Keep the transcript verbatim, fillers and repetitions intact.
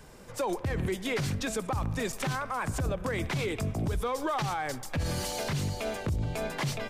So every year, just about this time, I celebrate it with a rhyme.